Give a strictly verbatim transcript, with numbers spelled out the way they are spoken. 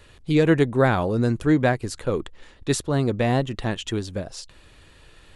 He uttered a growl and then threw back his coat, displaying a badge attached to his vest.